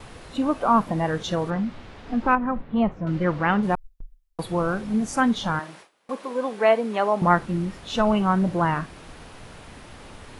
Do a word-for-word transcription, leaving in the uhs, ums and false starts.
She looked often at her children, and thought how handsome their rounded up tails were in the sunshine, with the little red and yellow markings showing on the black.